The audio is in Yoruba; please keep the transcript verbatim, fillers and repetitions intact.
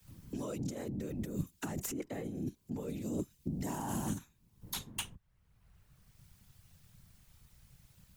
Mo jẹ dòdò àti ẹyin, mo yó dáa.